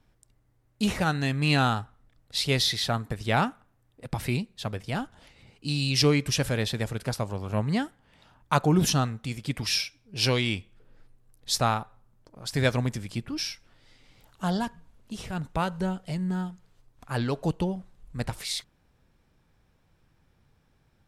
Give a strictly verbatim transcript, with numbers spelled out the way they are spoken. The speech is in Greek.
είχαν μία σχέση σαν παιδιά, επαφή σαν παιδιά, η ζωή τους έφερε σε διαφορετικά σταυροδρόμια, ακολούθησαν τη δική τους ζωή στα, στη διαδρομή τη δική τους, αλλά είχαν πάντα ένα αλόκοτο μεταφυσικό.